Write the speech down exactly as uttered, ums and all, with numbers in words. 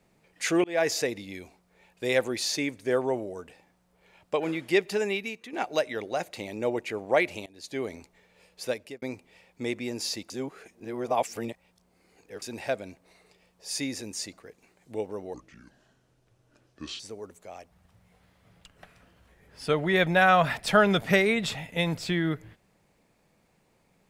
Truly I say to you, they have received their reward. But when you give to the needy, do not let your left hand know what your right hand is doing, so that giving may be in secret. With offering there's in heaven, sees in secret, will reward you. This is the word of God. So we have now turned the page into